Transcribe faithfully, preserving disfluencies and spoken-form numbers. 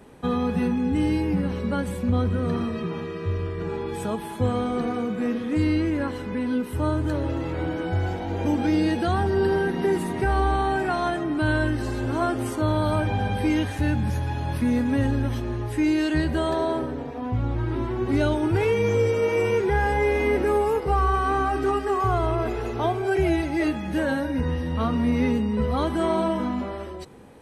ماضي منيح بس مضى صفى بالريح بالفضا وبيضل تذكار عن مشهد صار في خبز في ملح في رضا يومي ليل وبعد نهار عمري قدامي عم ينقضى